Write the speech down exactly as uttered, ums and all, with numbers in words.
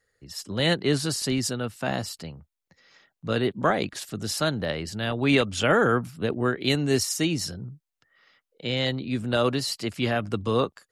Lent is a season of fasting, but it breaks for the Sundays. Now, we observe that we're in this season, and you've noticed, if you have the book,